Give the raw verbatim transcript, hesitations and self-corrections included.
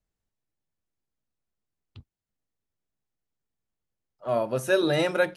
Ó, você lembra